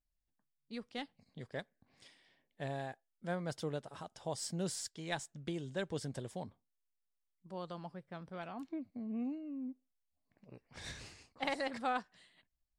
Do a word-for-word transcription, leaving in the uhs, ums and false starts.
Jocke. Jocke. Eh, vem är mest troligt att ha snuskigast bilder på sin telefon? Båda om man skickar dem till varandra. Mm. Eller vad?